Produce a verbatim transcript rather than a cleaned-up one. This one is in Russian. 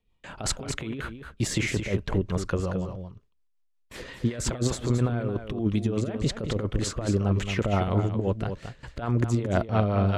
А сколько их и сосчитать трудно, сказал он. Я сразу вспоминаю ту видеозапись, которую прислали нам вчера в бота, там, где э,